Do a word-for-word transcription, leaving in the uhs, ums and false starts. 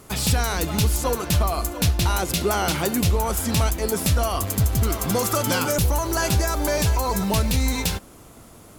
I shine, you a solar car. Eyes blind, how you gonna see my inner star? Hmm. Most of them nah. They from like they're made of money.